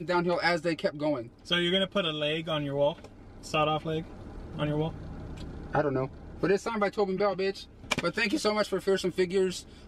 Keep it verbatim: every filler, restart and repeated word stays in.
downhill as they kept going. So you're gonna put a leg on your wall, sawed-off leg on your wall? I don't know, but it's signed by Tobin Bell, bitch. But thank you so much for Fearsome Figures.